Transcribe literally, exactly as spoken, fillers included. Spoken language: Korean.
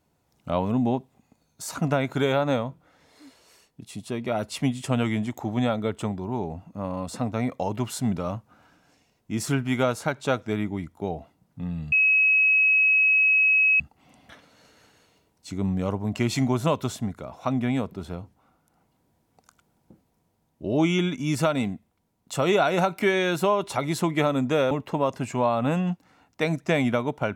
아, 오늘은 뭐 상당히 그래야 하네요. 진짜 이게 아침인지 저녁인지 구분이 안 갈 정도로 어, 상당히 어둡습니다. 이슬비가 살짝 내리고 있고 음. 지금 여러분 계신 곳은 어떻습니까? 환경이 어떠세요? 오일이사 님, 저희 아이 학교에서 자기소개하는데 토마토 좋아하는 땡땡이라고 발표